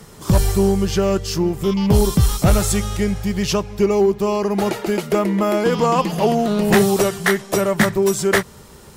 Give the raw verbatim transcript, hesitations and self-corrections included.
خبط ومش هتشوف النور، انا سكنتي دي شط لو طار مط الدم هيبقى بحور. فورك بالكرافات وصرف